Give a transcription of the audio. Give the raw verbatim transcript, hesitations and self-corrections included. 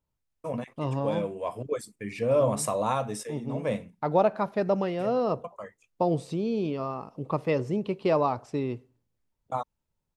né? Que tipo é Aham. o arroz, o feijão, a Aham. salada, isso aí não Uhum. vem. Agora, café da É manhã, outra parte. pãozinho, ah, um cafezinho, o que que é lá que você.